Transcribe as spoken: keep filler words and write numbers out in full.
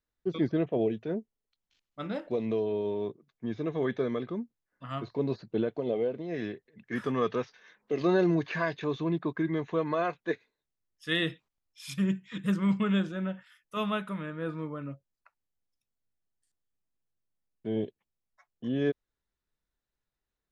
Es mi ¿Tú? escena favorita, ¿Mande? cuando mi escena favorita de Malcolm es Ajá. cuando se pelea con la Bernie y el grito uno de atrás, perdona al muchacho, su único crimen fue amarte. Sí, sí, es muy buena escena. Todo mal con Meme es muy bueno. Eh, y